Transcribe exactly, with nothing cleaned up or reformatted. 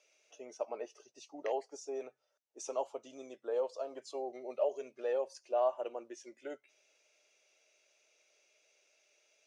Kings hat man echt richtig gut ausgesehen. Ist dann auch verdient in die Playoffs eingezogen. Und auch in Playoffs, klar, hatte man ein bisschen Glück.